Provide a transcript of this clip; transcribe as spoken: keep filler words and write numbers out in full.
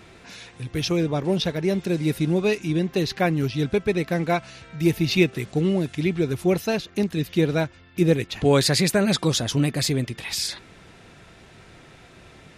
El P S O E de Barbón sacaría entre diecinueve y veinte escaños y el P P de Cangas diecisiete, con un equilibrio de fuerzas entre izquierda y derecha. Pues así están las cosas, una y casi veintitrés.